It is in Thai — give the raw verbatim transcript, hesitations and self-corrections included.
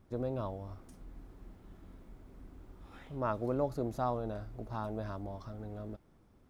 จะไม่เหงาอ่ะหมากูเป็นโรคซึมเศร้าเลยนะกูพาไปหาหมอครั้งหนึ่งแล้ว